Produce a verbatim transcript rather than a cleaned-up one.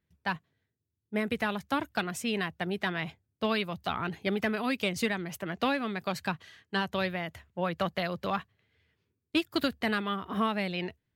että meidän pitää olla tarkkana siinä, että mitä me toivotaan ja mitä me oikein sydämestämme toivomme, koska nämä toiveet voi toteutua. Pikkutyttönä mä haaveilin